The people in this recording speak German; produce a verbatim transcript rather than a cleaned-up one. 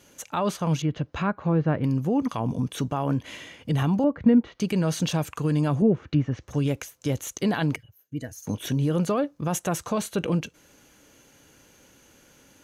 ausrangierte Parkhäuser in Wohnraum umzubauen. In Hamburg nimmt die Genossenschaft Gröninger Hof dieses Projekt jetzt in Angriff. Wie das funktionieren soll, was das kostet und